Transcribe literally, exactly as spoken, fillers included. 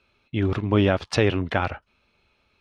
yw'r mwyaf teyrngar.